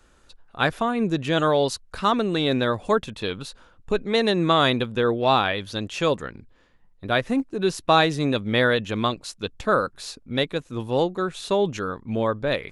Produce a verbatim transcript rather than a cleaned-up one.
I find the generals, commonly in their hortatives, put men in mind of their wives and children, and I think the despising of marriage amongst the Turks maketh the vulgar soldier more base.